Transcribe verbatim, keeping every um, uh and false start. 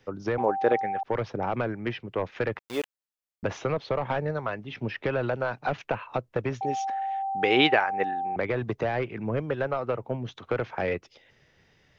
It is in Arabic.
زي ما قلت لك ان فرص العمل مش متوفره كتير. بس انا بصراحه يعني انا ما عنديش مشكله ان انا افتح حتى بيزنس بعيد عن المجال بتاعي، المهم ان انا اقدر اكون مستقر في حياتي.